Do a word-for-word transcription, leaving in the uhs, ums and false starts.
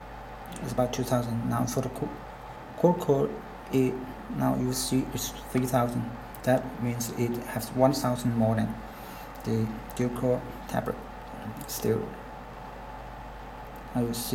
It's about two thousand. Now for the quote code, it now you see it's three thousand. That means it has one thousand more than the dual core tablet. Still, I will see.